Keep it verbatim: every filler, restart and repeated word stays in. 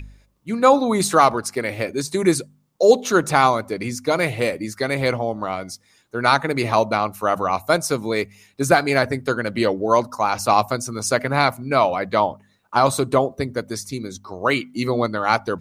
You know Luis Robert's going to hit. This dude is ultra talented. He's going to hit. He's going to hit home runs. They're not going to be held down forever offensively. Does that mean I think they're going to be a world-class offense in the second half? No, I don't. I also don't think that this team is great, even when they're at their